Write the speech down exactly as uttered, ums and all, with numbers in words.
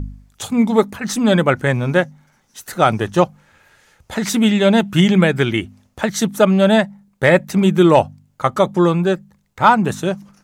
천구백팔십 년에 발표했는데 히트가 안 됐죠. 팔십일 년에 빌 메들리, 팔십삼 년에 배트 미들러 각각 불렀는데 다 안 됐어요.